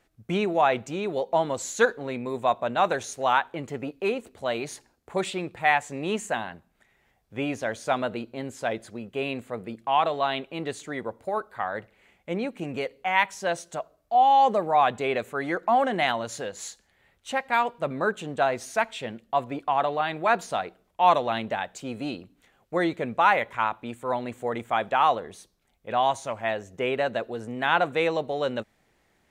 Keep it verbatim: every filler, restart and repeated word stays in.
B Y D will almost certainly move up another slot into the eighth place, pushing past Nissan. These are some of the insights we gained from the Autoline Industry Report Card, and you can get access to all the raw data for your own analysis. Check out the merchandise section of the Autoline website, autoline dot T V, where you can buy a copy for only forty-five dollars. It also has data that was not available in the